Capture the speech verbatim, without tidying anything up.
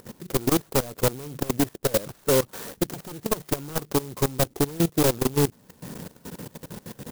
il rischio è attualmente disperso e questo ritiro sia morto in combattimenti avvenuti